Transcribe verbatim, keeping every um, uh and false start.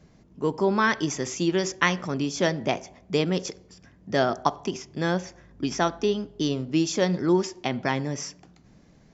glaucoma is a serious eye condition that damages the optic nerve resulting in vision loss and blindness